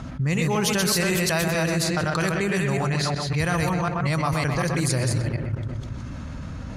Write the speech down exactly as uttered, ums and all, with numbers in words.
Many old-style series style variants are collectively known as Gera one, named after the design.